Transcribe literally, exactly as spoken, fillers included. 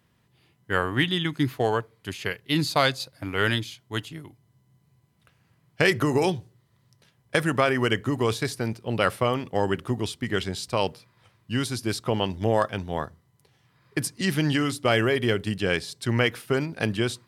We are really looking forward to share insights and learnings with you. Hey Google! Everybody with a Google Assistant on their phone or with Google speakers installed uses this command more and more. It's even used by radio D Js to make fun and just